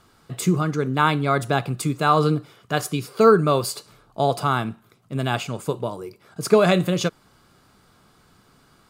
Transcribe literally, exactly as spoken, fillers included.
two hundred nine yards back in two thousand. That's the third most all-time in the National Football League. Let's go ahead and finish up.